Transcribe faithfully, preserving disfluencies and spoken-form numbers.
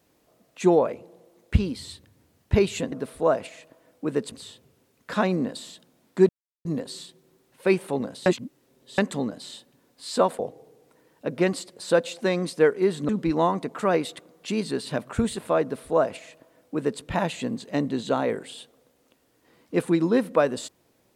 joy, peace, patience, the flesh with its kindness, goodness, faithfulness, gentleness, self-will. Against such things there is no, who belong to Christ Jesus have crucified the flesh with its passions and desires. If we live by the